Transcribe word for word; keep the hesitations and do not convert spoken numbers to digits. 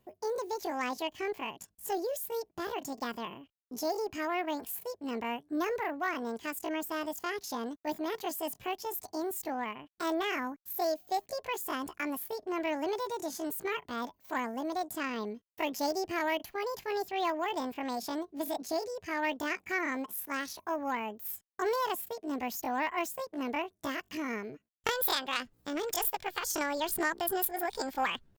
individualize your comfort, so you sleep better together. J D Power ranks Sleep Number number one in customer satisfaction with mattresses purchased in-store. And now, save fifty percent on the Sleep Number Limited Edition Smart Bed for a limited time. For J D Power twenty twenty-three award information, visit j d power dot com slash awards. Only at a Sleep Number store or sleep number dot com. I'm Sandra, and I'm just the professional your small business was looking for.